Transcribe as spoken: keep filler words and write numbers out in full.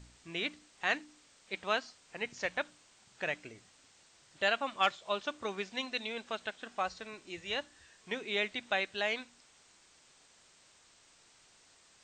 need, and it was and it's set up correctly. Terraform also provisioning the new infrastructure faster and easier. New E L T pipeline